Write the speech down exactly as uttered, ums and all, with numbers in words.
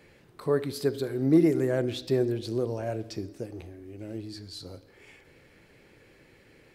Corky steps up. Immediately I understand there's a little attitude thing here, you know. He says, uh,